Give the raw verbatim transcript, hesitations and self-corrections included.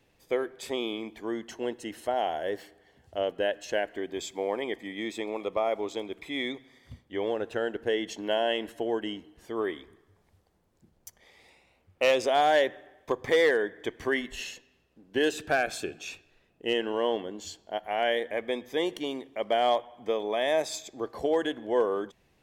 thirteen through twenty-five of that chapter this morning. If you're using one of the Bibles in the pew, you'll want to turn to page nine forty-three. As I prepared to preach this passage in Romans, I have been thinking about the last recorded words